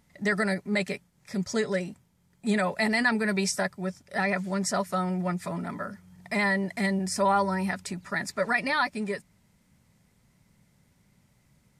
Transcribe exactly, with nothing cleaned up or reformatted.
they're going to make it completely, you know, and then I'm going to be stuck with, I have one cell phone, one phone number. And, and so I'll only have two prints. But right now I can get